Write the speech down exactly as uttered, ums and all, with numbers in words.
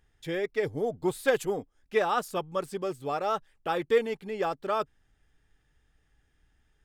છે કે હું ગુસ્સે છું કે આ સબમર્સિબલ્સ દ્વારા ટાઇટેનિકની યાત્રા